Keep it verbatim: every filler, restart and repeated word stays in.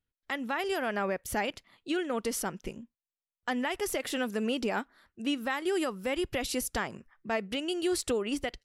And while you're on our website, you'll notice something. Unlike a section of the media, we value your very precious time by bringing you stories that